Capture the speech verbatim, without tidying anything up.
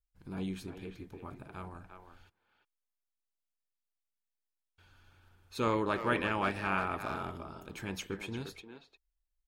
And I usually pay people by the hour. So, like right now I have um, a transcriptionist